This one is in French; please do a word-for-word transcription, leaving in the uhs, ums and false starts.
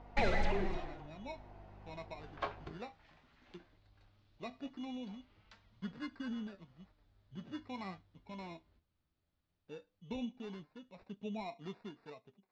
Premièrement, on a parlé de ce sujet-là. La technologie, depuis que l'humain existe, depuis qu'on a, qu'on a euh, dompté le feu, parce que pour moi, le feu, c'est la technique,